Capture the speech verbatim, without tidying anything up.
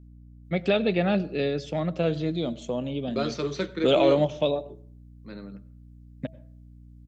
Yemeklerde genel e, soğanı tercih ediyorum. Soğan iyi Ben bence. sarımsak bile Böyle aroma koyuyorum falan. menemene.